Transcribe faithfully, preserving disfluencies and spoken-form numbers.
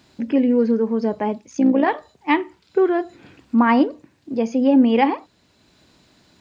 के लिए यूज हो जाता है, सिंगुलर एंड प्लूरल। माइन जैसे ये मेरा है,